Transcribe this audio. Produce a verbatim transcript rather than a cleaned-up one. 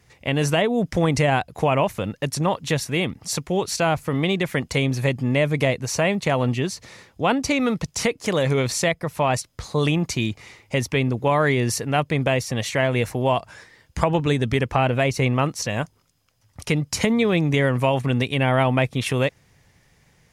And as they will point out quite often, it's not just them. Support staff from many different teams have had to navigate the same challenges. One team in particular who have sacrificed plenty has been the Warriors, and they've been based in Australia for what, probably the better part of eighteen months now, continuing their involvement in the N R L, making sure that